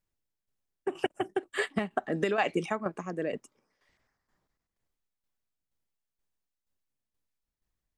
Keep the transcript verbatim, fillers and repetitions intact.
دلوقتي الحكم بتاعها دلوقتي.